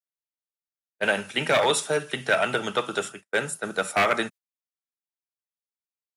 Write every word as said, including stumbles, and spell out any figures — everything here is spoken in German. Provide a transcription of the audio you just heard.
Wenn ein Blinker ausfällt, blinkt der andere mit doppelter Frequenz, damit der Fahrer den